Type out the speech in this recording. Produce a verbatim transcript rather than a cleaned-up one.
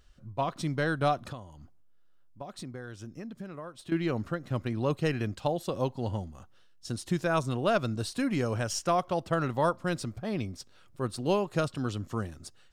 boxing bear dot com. Boxing Bear is an independent art studio and print company located in Tulsa, Oklahoma. Since two thousand eleven, the studio has stocked alternative art prints and paintings for its loyal customers and friends.